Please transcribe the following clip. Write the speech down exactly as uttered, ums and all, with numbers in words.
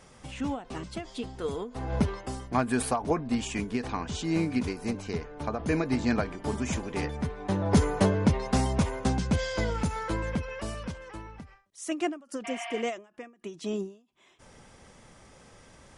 슈와 단첩직도 아주 사고디 신기탕 시행기 레진테 하다 빼면 되진 라기 고도 슈그레 생각나 버서 데스텔레 빼면 되진